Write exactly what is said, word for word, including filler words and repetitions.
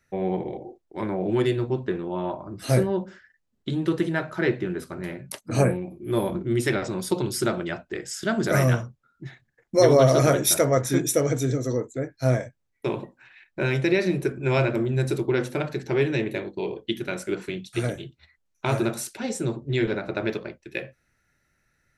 おあの思い出に残ってるのは、普はい。通のインド的なカレーっていうんですかね、あはい。の、の店がその外のスラムにあって、スラムじゃないな。ああ。まあまあ、地元の人が食はい。べてた。下町、下町のところですね。はい。そう。あのイタリア人はなんかみんなちょっとこれは汚くて食べれないみたいなことを言ってたんですけど、雰囲気はい。的に。あとはい。なんかスパイスの匂いがなんかダメとか言ってて。